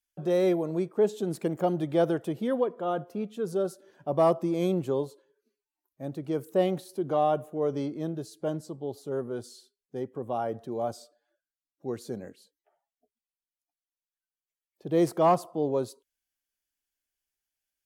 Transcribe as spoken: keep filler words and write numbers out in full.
A day when we Christians can come together to hear what God teaches us about the angels and to give thanks to God for the indispensable service they provide to us poor sinners. Today's gospel was